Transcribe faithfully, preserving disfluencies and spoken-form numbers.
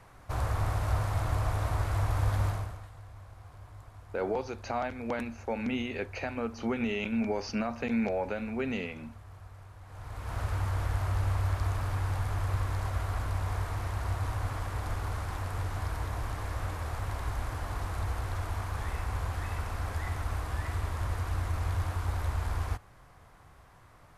There was a time when for me a camel's whinnying was nothing more than whinnying.